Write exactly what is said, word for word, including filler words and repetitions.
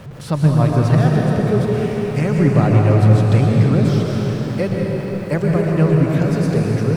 something like this happens, because everybody knows it's dangerous, and everybody knows because it's dangerous